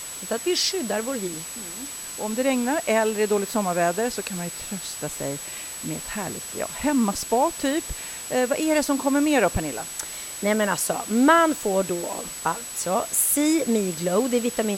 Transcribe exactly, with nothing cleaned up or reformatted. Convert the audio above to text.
Att vi skyddar vår hy. Mm. Om det regnar eller är dåligt sommarväder så kan man ju trösta sig med ett härligt ja, hemmaspa typ. Eh, vad är det som kommer mer då, Pernilla? Nej men alltså, man får då alltså C-Me Glow, det är vitamin